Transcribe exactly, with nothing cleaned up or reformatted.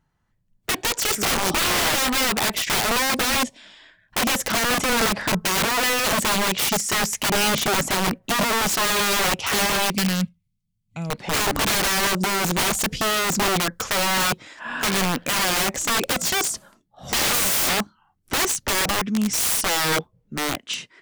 But that's just a whole level of extra. And then guys, I guess commenting on like her body weight and saying like she's so skinny, she must have an eating disorder, like how are you gonna oh, put out all of those recipes when you're clearly having anorexic? It's just horrible. This bothered me so much